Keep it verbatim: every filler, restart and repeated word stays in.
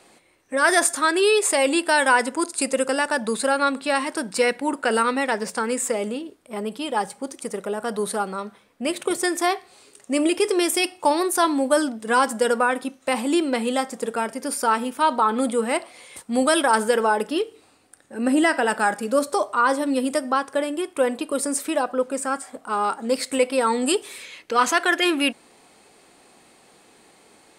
राजस्थानी शैली का राजपूत चित्रकला का दूसरा नाम क्या है? तो जयपुर कलाम है राजस्थानी शैली यानी कि राजपूत चित्रकला का दूसरा नाम। नेक्स्ट क्वेश्चन है, निम्नलिखित में से कौन सा मुगल राज दरबार की पहली महिला चित्रकार थी? तो साहिफा बानो जो है मुगल राज दरबार की महिला कलाकार थी। दोस्तों आज हम यहीं तक बात करेंगे, ट्वेंटी क्वेश्चंस फिर आप लोग के साथ नेक्स्ट लेके आऊँगी। तो आशा करते हैं वीडियो